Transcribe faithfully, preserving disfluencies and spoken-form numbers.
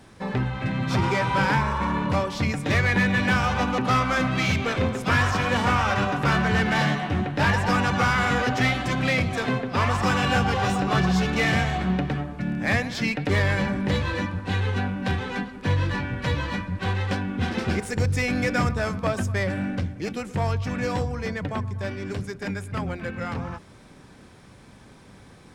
She get by, cause she's living in the love of the common people. Smash through the heart of a family man. Daddy's gonna buy her a dream to cling to. Mama's gonna love her just as much as she can. And she can. It's a good thing you don't have bus fare. It would fall through the hole in your pocket and you lose it in the snow on the ground.